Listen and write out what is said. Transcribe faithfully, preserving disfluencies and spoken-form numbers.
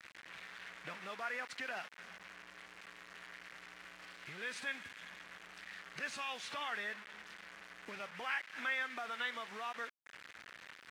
Don't nobody else get up. You listening? This all started with a black man by the name of Robert